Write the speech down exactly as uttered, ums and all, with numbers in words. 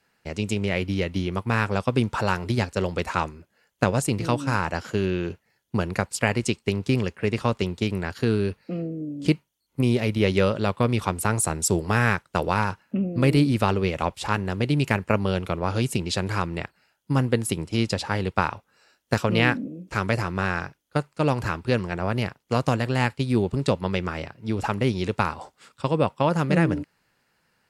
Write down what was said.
เนี่ยจริงๆมีไอเดียดีมากๆแล้วก็มีพลังที่อยากจะลงไปทำแต่ว่าสิ่งที่เขาขาดอะคือเหมือนกับ strategic thinking หรือ critical thinking นะคือคิดมีไอเดียเยอะแล้วก็มีความสร้างสรรค์สูงมากแต่ว่าไม่ได้ evaluate option นะไม่ได้มีการประเมินก่อนว่าเฮ้ยสิ่งที่ฉันทำเนี่ยมันเป็นสิ่งที่จะใช่หรือเปล่าแต่คราวเนี้ยถามไปถามมาก็ก็ลองถามเพื่อนเหมือนกันนะว่าเนี่ยแล้วตอนแรกๆที่ยูเพิ่งจบมาใหม่ๆอ่ะยูทำได้อย่างนี้หรือเปล่าเขาก็บอกเขาก็ทำไม่ได้เหมือน